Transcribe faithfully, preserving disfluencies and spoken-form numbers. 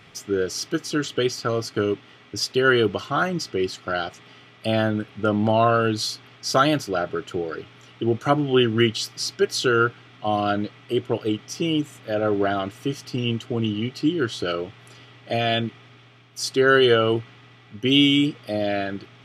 the Spitzer Space Telescope, the stereo behind spacecraft, and the Mars Science Laboratory. It will probably reach Spitzer on April eighteenth at around fifteen twenty U T or so, and stereo B and